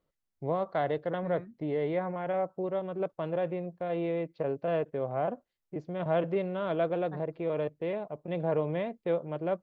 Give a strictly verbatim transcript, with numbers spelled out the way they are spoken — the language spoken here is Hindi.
वह कार्यक्रम हम्म। रखती है। ये हमारा पूरा मतलब पंद्रह दिन का ये चलता है त्योहार। इसमें हर दिन ना अलग अलग घर की औरतें अपने घरों में त्यो मतलब